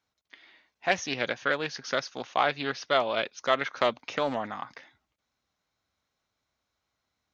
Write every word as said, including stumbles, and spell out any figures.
Hesse had a fairly successful five-year spell at Scottish club Kilmarnock.